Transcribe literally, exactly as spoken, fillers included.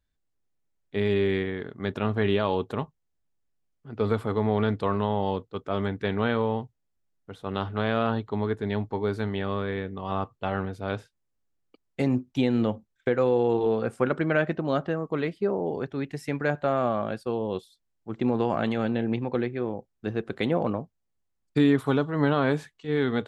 eh, me transferí a otro. Entonces fue como un entorno totalmente nuevo, personas nuevas y como que tenía un poco ese miedo de no adaptarme, ¿sabes? Entiendo, pero ¿fue la primera vez que te mudaste de un colegio o estuviste siempre hasta esos últimos dos años en el mismo colegio desde pequeño o no? Sí, fue la primera vez que me